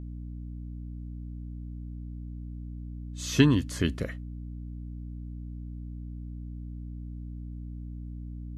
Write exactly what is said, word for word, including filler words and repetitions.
死について。